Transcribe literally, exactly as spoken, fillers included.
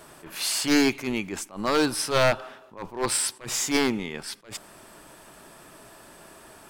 всей книги становится вопрос спасения, спасения.